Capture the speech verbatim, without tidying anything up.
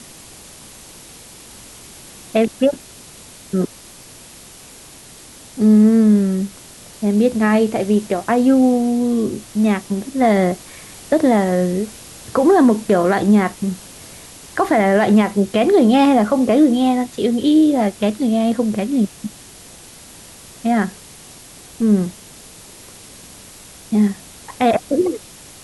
Em biết. Ừ. Ừm, em biết ngay tại vì kiểu ai diu nhạc rất là rất là cũng là một kiểu loại nhạc, có phải là loại nhạc kén người nghe hay là không kén người nghe đâu? Chị nghĩ là kén người nghe hay không kén người nghe à? Ừ. Yeah. Ê,